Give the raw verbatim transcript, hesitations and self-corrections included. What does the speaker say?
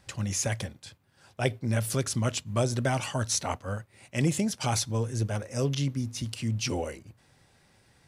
twenty-second. Like Netflix much buzzed about Heartstopper, Anything's Possible is about L G B T Q joy.